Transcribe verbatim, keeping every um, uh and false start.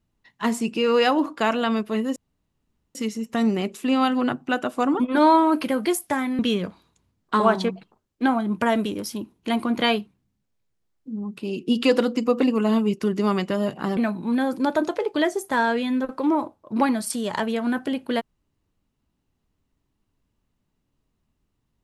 Así que voy a buscarla. ¿Me puedes decir si está en Netflix o alguna plataforma? No, creo que está en video. O H B O. Ah, No, en Prime Video, sí. La encontré ahí. ok. ¿Y qué otro tipo de películas has visto últimamente? Ade- ade- No, no, no tanto películas, estaba viendo como, bueno, sí, había una película